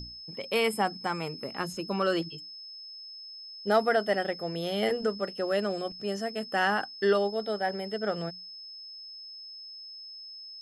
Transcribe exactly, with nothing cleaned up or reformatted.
Exactamente, así como lo dijiste. No, pero te la recomiendo porque, bueno, uno piensa que está loco totalmente, pero no